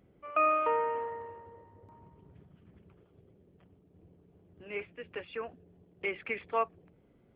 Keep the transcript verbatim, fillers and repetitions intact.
Næste station, Eskilstrup.